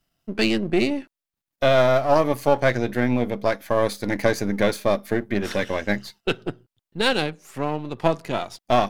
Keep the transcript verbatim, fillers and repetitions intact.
B and B? Uh, I'll have a four pack of the Dreamweaver Black Forest and a case of the Ghost Fart Fruit Beer to take away, thanks. no, no, from the podcast. Oh,